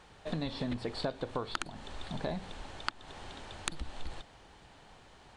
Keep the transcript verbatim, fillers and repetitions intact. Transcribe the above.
definitions except the first one, okay?